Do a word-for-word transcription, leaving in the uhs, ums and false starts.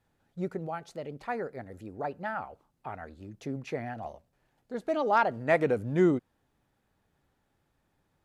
You can watch that entire interview right now on our YouTube channel. There's been a lot of negative news